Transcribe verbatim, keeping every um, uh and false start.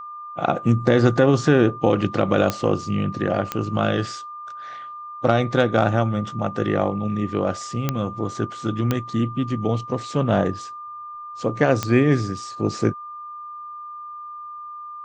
Ah, em tese, até você pode trabalhar sozinho, entre aspas, mas para entregar realmente o material num nível acima, você precisa de uma equipe de bons profissionais. Só que às vezes você